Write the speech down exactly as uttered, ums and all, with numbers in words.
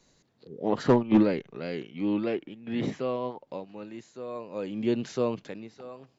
what song you like like you like English song or Malay song or Indian song Chinese song